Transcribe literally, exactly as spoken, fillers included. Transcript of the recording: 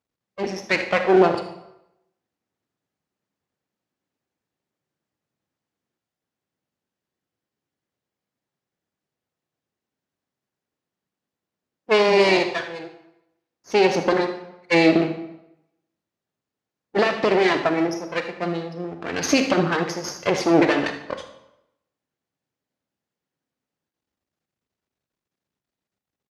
Es espectacular. Eh, también. Sí, eso también. Eh, la terminal también es otra que también es muy buena. Sí, Tom Hanks es, es un gran actor.